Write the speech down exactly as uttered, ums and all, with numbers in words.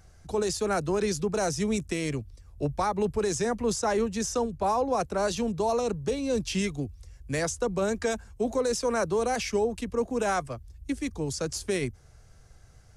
Colecionadores do Brasil inteiro. O Pablo, por exemplo, saiu de São Paulo atrás de um dólar bem antigo. Nesta banca, o colecionador achou o que procurava e ficou satisfeito.